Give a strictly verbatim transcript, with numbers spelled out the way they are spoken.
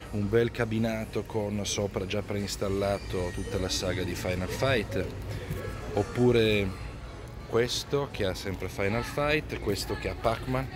un bel cabinato con sopra già preinstallato tutta la saga di Final Fight, oppure questo che ha sempre Final Fight, questo che ha Pac-Man,